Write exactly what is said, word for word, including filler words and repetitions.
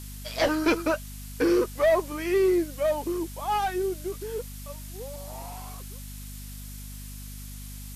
Bro, please, bro. Why are you doing?